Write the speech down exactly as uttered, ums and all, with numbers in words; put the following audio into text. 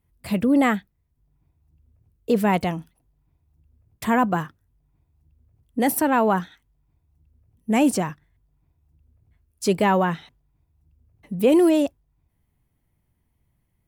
Kaduna, Ibadan, Taraba, Nasarawa, Niger, Jigawa, Benue,